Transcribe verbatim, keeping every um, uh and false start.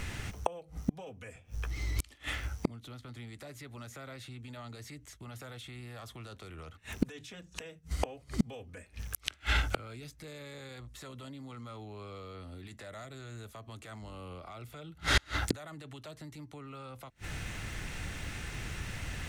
o bobe. Mulțumesc pentru invitație, bună seara și bine v-am găsit, bună seara și ascultătorilor. De ce te o bobe? Este pseudonimul meu literar, de fapt mă cheamă altfel, dar am debutat în timpul